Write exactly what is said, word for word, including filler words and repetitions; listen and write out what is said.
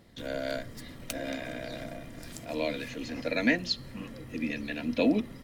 Eh, eh, a l'hora de fer els enterraments, evidentment amb taüt,